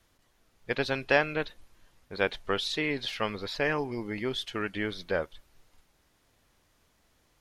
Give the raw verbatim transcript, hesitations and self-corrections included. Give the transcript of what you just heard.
It is intended that proceeds from the sale will be used to reduce debt.